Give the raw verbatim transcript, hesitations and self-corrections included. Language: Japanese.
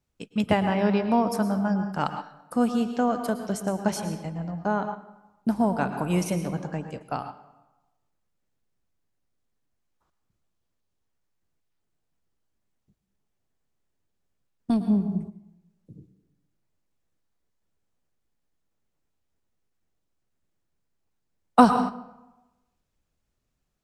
みたいなよりも、そのなんか、コーヒーとちょっとしたお菓子みたいなのが、の方がこう優先度が高いっていうか、うんうんあ、